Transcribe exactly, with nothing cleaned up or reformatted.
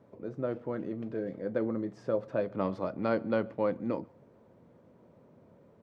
There's no point even doing it. They wanted me to self-tape, and I was like, nope, no point. Not